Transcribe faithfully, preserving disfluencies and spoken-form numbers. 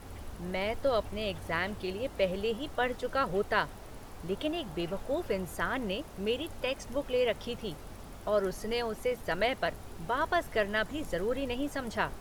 मैं तो अपने एग्ज़ाम के लिए पहले ही पढ़ चुका होता, लेकिन एक बेवकूफ़ इंसान ने मेरी टेक्स्ट बुक ले रखी थी और उसने उसे समय पर वापस करना भी ज़रूरी नहीं समझा।